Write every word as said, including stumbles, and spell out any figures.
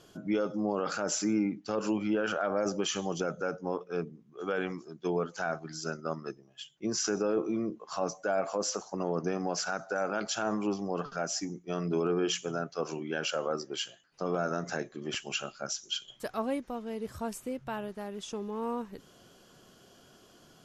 بیاد مرخصی تا روحیش عوض بشه مجدد ما بریم دوباره تحویل زندان بدیمش. این صدا این درخواست خانواده ماست، حداقل چند روز مرخصی میان دوره بهش بدن تا روحیش عوض بشه تا بعداً تکلیفش مشخص بشه. آقای باقری، خواسته برادر شما